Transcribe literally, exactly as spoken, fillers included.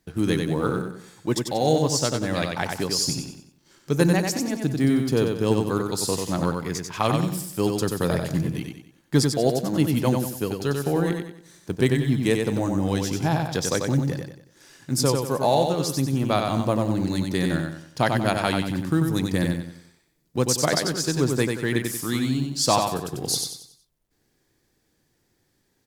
who they were, which all of a sudden they were like, I feel seen. But the next thing you have to do to build a vertical social network is how do you filter for that community? Because ultimately, if you don't filter for it, the bigger you get, the more noise you have, just like LinkedIn. And so for all those thinking about unbundling LinkedIn or talking about how you can improve LinkedIn, what Spiceworks did was they created free software tools.